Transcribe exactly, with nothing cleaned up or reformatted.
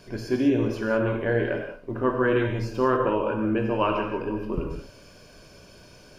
the city and the surrounding area, incorporating historical and mythological influence.